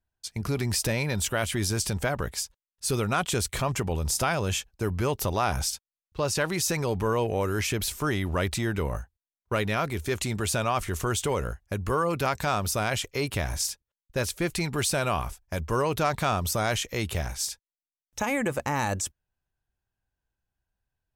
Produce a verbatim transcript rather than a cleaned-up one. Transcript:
including stain and scratch-resistant fabrics. So they're not just comfortable and stylish, they're built to last. Plus, every single Burrow order ships free right to your door. Right now, get fifteen percent off your first order at burrow.com slash ACAST. That's fifteen percent off at burrow.com slash ACAST. Tired of ads